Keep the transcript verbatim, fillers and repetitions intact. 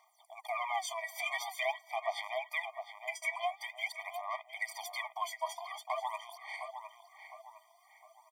Un programa sobre cine social, apasionante, estimulante y esperanzador en estos tiempos oscuros.